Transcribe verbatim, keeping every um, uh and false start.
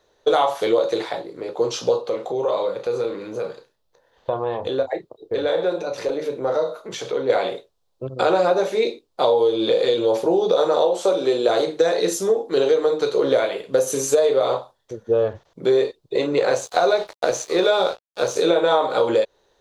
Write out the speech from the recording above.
بيلعب في الوقت الحالي، ما يكونش بطل كورة أو اعتزل من زمان. تمام. اللعيب اوكي. اللعيب ده أنت هتخليه في دماغك، مش هتقول لي عليه. مم. أنا هدفي أو ال- المفروض أنا أوصل للعيب ده اسمه من غير ما أنت تقول لي عليه. بس إزاي بقى؟ ازاي؟ بإني أسألك أسئلة أسئلة نعم أو لا.